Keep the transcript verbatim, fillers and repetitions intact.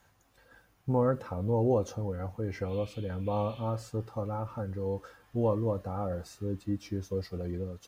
穆尔塔诺沃村委员会是俄罗斯联邦阿斯特拉罕州沃洛达尔斯基区所属的一个村。